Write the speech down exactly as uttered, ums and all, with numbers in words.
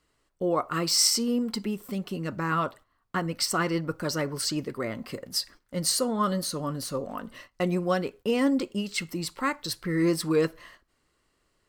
Or I seem to be thinking about, I'm excited because I will see the grandkids, and so on and so on and so on. And you want to end each of these practice periods with,